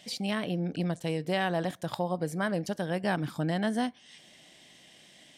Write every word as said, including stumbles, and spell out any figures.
שנייה, אם, אם אתה יודע ללכת אחורה בזמן, ולמצוא את הרגע המכונן הזה,